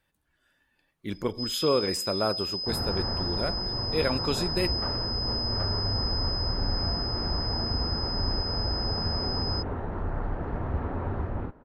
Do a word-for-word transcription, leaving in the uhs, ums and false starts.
Il propulsore installato su questa vettura era un cosiddetto